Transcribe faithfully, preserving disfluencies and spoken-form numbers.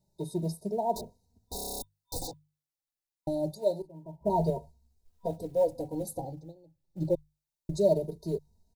tessuto stellato. Uh, tu hai contattato qualche volta come stuntman di progettare, perché